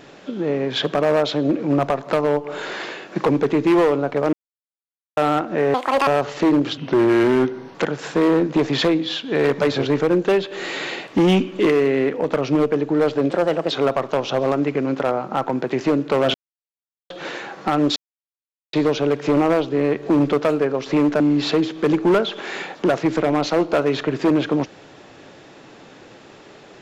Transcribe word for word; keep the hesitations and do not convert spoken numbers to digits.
eh, separadas en un apartado competitivo en la que van a eh, films de trece, dieciséis eh, países diferentes y eh, otras nueve películas de entrada, lo que es el apartado Sabalandi, que no entra a competición. Todas han sido seleccionadas de un total de doscientas seis películas, la cifra más alta de inscripciones que hemos